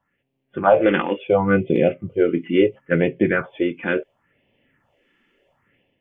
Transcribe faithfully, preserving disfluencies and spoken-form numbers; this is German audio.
Soweit meine Ausführungen zur ersten Priorität, der Wettbewerbsfähigkeit.